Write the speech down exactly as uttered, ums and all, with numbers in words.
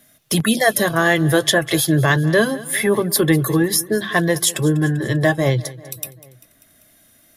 Die bilateralen wirtschaftlichen Bande führen zu den größten Handelsströmen in der Welt.